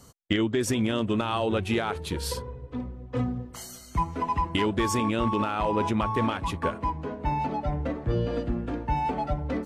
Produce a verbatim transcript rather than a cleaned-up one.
Eu desenhando na aula de artes. Eu desenhando na aula de matemática.